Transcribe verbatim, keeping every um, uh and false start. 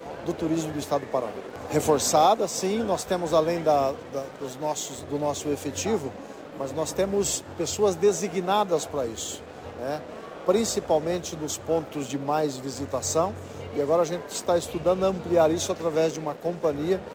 do turismo do estado do Paraná. Reforçada, sim, nós temos além da, da, dos nossos, do nosso efetivo, mas nós temos pessoas designadas para isso, né? Principalmente nos pontos de mais visitação, e agora a gente está estudando ampliar isso através de uma companhia